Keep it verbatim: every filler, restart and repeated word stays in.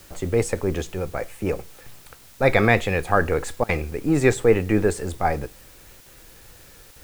So you basically just do it by feel. Like I mentioned, it's hard to explain. The easiest way to do this is by the